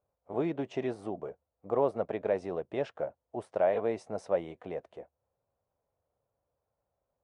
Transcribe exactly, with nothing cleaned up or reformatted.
«Выйду через зубы», — грозно пригрозила Пешка, устраиваясь на своей клетке.